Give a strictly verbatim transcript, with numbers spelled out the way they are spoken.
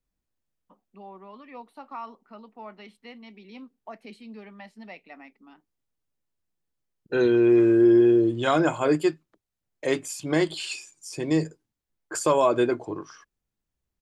doğru olur, yoksa kal, kalıp orada işte ne bileyim ateşin görünmesini beklemek mi? Ee, Yani hareket etmek seni kısa vadede korur.